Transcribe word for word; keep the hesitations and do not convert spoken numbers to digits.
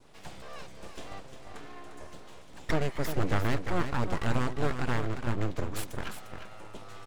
Koliko smo daleko od rodno ravnopravnog društva.